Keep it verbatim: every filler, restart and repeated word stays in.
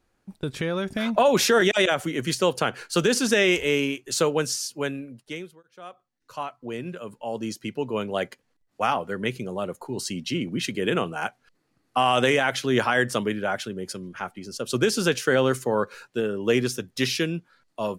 The trailer thing? Oh, sure. Yeah, yeah. If we, if you still have time. So this is a a so when when Games Workshop caught wind of all these people going like, wow, they're making a lot of cool C G. We should get in on that. Uh, they actually hired somebody to actually make some half decent stuff. So this is a trailer for the latest edition of